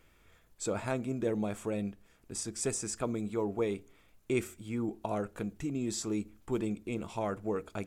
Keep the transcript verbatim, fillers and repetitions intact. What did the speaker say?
So hang in there, my friend. The success is coming your way if you are continuously putting in hard work. I